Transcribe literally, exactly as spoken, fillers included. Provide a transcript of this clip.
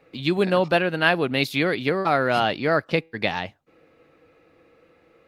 You would know better than I would, Mace. You're you're our uh, you're our kicker guy.